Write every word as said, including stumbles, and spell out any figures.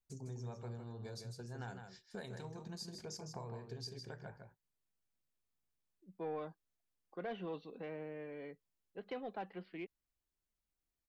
cinco meses lá pagando aluguel sem fazer nada. Falei, então eu vou transferir para São Paulo. Aí eu transferi para cá. Boa. Corajoso. É, Eu tenho vontade de transferir.